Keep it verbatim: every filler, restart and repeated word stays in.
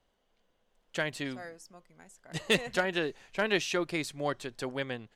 trying to Sorry, I was smoking my cigar. trying to trying to showcase more to, to women